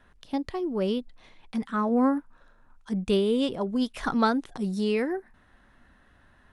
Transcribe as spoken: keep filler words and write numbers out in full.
Can't I wait an hour, a day, a week, a month, a year?